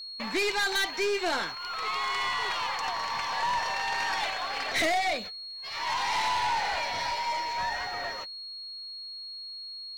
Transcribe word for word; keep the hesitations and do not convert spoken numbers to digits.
Viva la diva! Hey!